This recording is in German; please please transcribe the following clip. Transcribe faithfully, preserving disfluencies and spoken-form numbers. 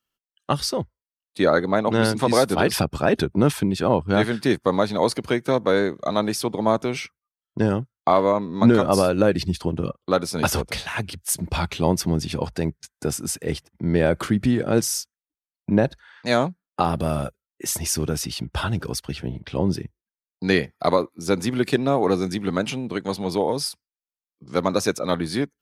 Ach so. Die allgemein auch ein bisschen verbreitet ist. Weit verbreitet, ne, finde ich auch. Ja. Definitiv. Bei manchen ausgeprägter, bei anderen nicht so dramatisch. Ja. Aber man Nö, aber leide ich nicht drunter. Leidest du nicht also drunter. Klar gibt's ein paar Clowns, wo man sich auch denkt, das ist echt mehr creepy als nett. Ja. Aber ist nicht so, dass ich in Panik ausbreche, wenn ich einen Clown sehe. Nee, aber sensible Kinder oder sensible Menschen, drücken wir es mal so aus, wenn man das jetzt analysiert,